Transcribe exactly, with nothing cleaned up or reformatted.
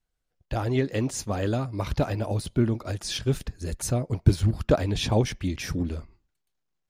Daniel Enzweiler machte eine Ausbildung als Schriftsetzer und besuchte eine Schauspielschule.